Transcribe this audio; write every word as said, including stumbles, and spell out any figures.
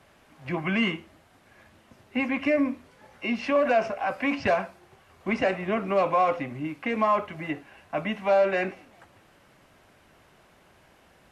Jubilee, he became, he showed us a picture which I did not know about him. He came out to be a bit violent,